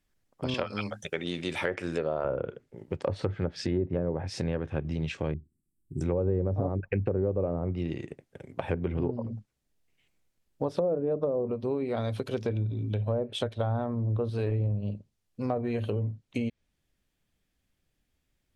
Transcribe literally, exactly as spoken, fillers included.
عشان امم. المزيكا دي دي الحاجات اللي بقى بتأثر في نفسيتي يعني، وبحس ان هي بتهديني شوية. اللي هو زي مثلا اه. عندك انت الرياضة، لا انا عندي بحب الهدوء أكتر. مم. وسواء الرياضة أو الهدوء، يعني فكرة ال- الهوايات بشكل عام جزء يعني ما بيخ...